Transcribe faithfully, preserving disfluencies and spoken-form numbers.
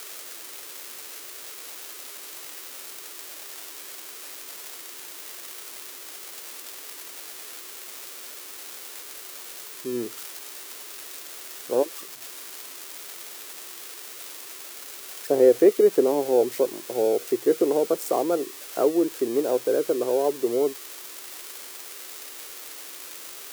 امم اه فهي فكرة ان هو هو مش هو فكرته ان هو بس عمل اول فيلمين او ثلاثة اللي هو عبده موت